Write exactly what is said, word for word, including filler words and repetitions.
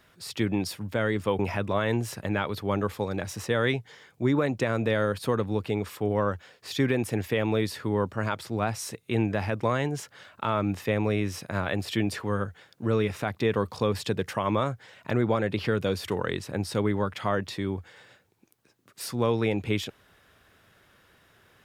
students very vocal headlines, and that was wonderful and necessary. We went down there sort of looking for students and families who were perhaps less in the headlines, um, families uh, and students who were really affected or close to the trauma, and we wanted to hear those stories. And so we worked hard to slowly and patiently